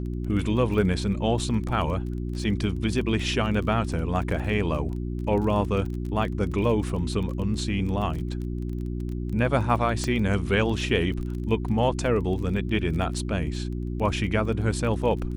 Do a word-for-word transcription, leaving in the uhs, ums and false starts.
whose loveliness and awesome power seemed to visibly shine about her like a halo, or rather, like the glow from some unseen light. Never have I seen her veiled shape look more terrible than it did in that space, while she gathered herself up